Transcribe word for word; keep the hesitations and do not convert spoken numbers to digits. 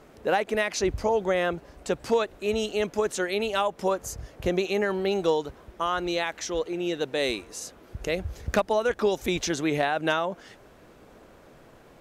that I can actually program to put any inputs or any outputs can be intermingled on the actual, any of the bays. Okay, a couple other cool features we have now.